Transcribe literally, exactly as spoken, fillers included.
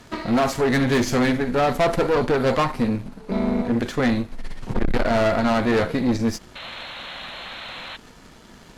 And that's what you're going to do. So if I put a little bit of a backing in between, you get uh, an idea. I keep using this.